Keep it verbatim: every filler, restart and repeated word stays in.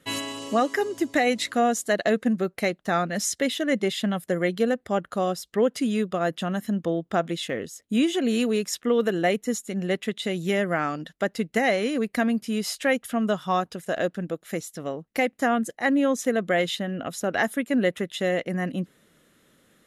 Welcome to Pagecast at Open Book Cape Town, a special edition of the regular podcast brought to you by Jonathan Ball Publishers. Usually we explore the latest in literature year-round, but today we're coming to you straight from the heart of the Open Book Festival, Cape Town's annual celebration of South African literature in an